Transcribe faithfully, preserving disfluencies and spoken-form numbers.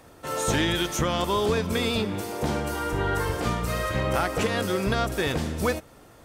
See the trouble with me, I can't do nothing with